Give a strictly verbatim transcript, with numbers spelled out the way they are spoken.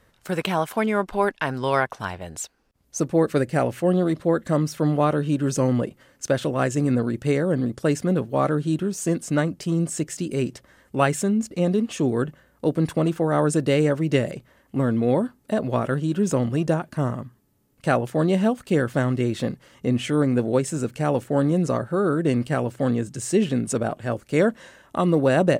For the California Report, I'm Laura Clivens. Support for the California Report comes from Water Heaters Only, specializing in the repair and replacement of water heaters since nineteen sixty-eight. Licensed and insured, open twenty-four hours a day every day. Learn more at water heaters only dot com. California Healthcare Foundation, ensuring the voices of Californians are heard in California's decisions about healthcare, on the web at